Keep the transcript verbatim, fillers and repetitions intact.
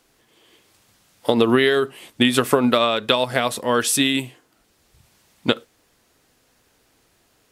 On the rear, these are from uh, Dollhouse R C. No.